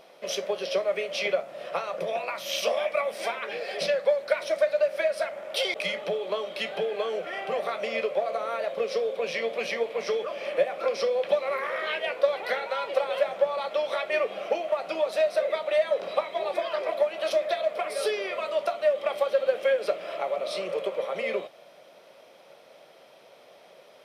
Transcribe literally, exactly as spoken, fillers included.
Se posiciona, vem, tira. A bola sobra ao Fá. Chegou o Cássio, fez a defesa. Que bolão, que bolão. Pro Ramiro, bola na área. Pro Jô, pro Gil, pro Gil, pro Jô. É pro Jô, bola na área. Toca na trave, a bola do Ramiro. Uma, duas vezes é o Gabriel. A bola volta pro Corinthians. Otero pra cima do Tadeu pra fazer a defesa. Agora sim, voltou pro Ramiro.